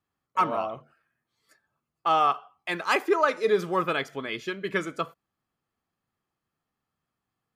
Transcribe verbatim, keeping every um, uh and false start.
I'm wow. wrong. Uh, and I feel like it is worth an explanation because it's a